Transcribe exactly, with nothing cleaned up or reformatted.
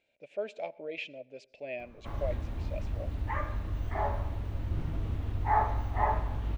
The first operation of this plan was quite successful.